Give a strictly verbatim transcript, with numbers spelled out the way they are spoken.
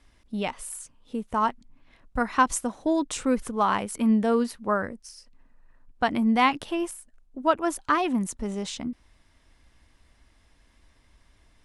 Yes, he thought, perhaps the whole truth lies in those words. But in that case, what was Ivan's position?